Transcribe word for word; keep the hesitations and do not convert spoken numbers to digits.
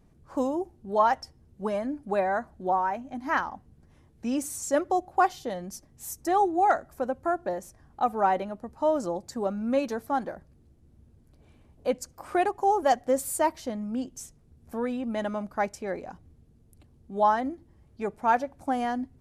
Who, what, when, where, why, and how. These simple questions still work for the purpose of writing a proposal to a major funder. It's critical that this section meets three minimum criteria. One, your project plan